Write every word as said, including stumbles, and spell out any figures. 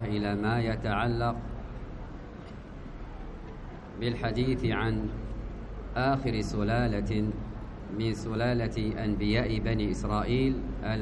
إلى ما يتعلق بالحديث عن آخر سلالة من سلالة أنبياء بني إسرائيل